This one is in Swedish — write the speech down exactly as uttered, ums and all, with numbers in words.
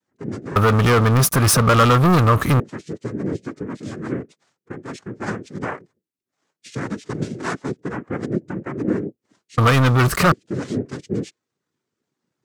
Miljöminister Isabella Lövin och in som har inneburit kraft